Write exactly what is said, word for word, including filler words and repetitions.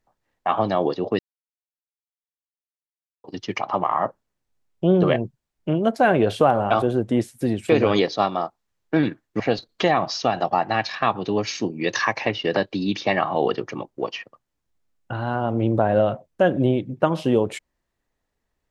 然后呢，我就会我就去找他玩儿，对。嗯嗯，那这样也算啦，然后就是第一次自己出这种门。也算吗？嗯，如果是这样算的话，那差不多属于他开学的第一天，然后我就这么过去了。啊，明白了。但你当时有去